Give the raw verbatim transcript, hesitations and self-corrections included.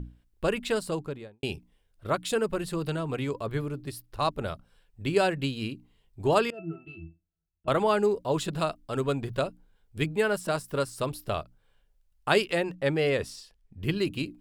పరీక్షా సౌకర్యాన్ని రక్షణ పరిశోధన మరియు అభివృద్ధి స్థాపన డిఆర్డిఇ, గ్వాలియర్ నుండి పరమాణు ఔషధ అనుబంధిత విజ్ఞాన శాస్త్ర సంస్థ ఐఎన్ఎంఏఎస్, ఢిల్లీకి